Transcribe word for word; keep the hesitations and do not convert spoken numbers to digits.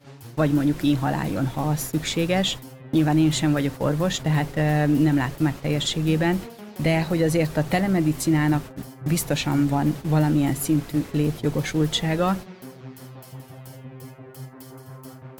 vagy mondjuk inhaláljon, ha az szükséges. Nyilván én sem vagyok orvos, tehát nem látom meg teljességében, de hogy azért a telemedicinának biztosan van valamilyen szintű létjogosultsága.